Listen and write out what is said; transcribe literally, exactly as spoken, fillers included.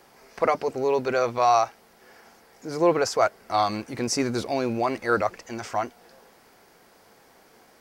put up with a little bit of, uh, there's a little bit of sweat. Um, you can see that there's only one air duct in the front.